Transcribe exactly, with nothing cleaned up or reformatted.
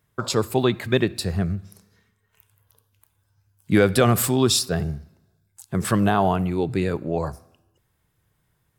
hearts are fully committed to him. You have done a foolish thing, and from now on you will be at war.